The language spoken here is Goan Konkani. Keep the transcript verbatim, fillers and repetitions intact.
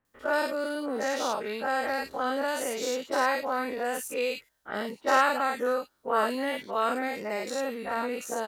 तुमचे शॉपिंग कार्टांत पंदरा सैचे चाय पॉइंट रस्क केक आनी चार बाटल्यो क्वॉलिनट गॉरमेट नॅचरल व्हिटा मिक्स घाल.